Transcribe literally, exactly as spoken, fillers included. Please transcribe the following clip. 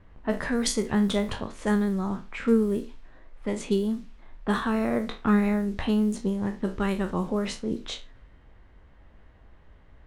"Accursed ungentle son-in-law, truly," says he, "the hard iron pains me like the bite of a horse-leech."